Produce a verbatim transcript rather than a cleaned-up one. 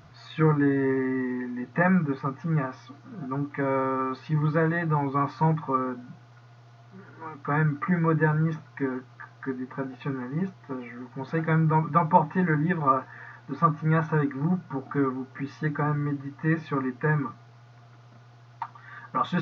sur les, les thèmes de Saint-Ignace. Donc euh, si vous allez dans un centre euh, quand même plus moderniste que, que des traditionnalistes, je vous conseille quand même d'emporter le livre de Saint-Ignace avec vous pour que vous puissiez quand même méditer sur les thèmes. Alors,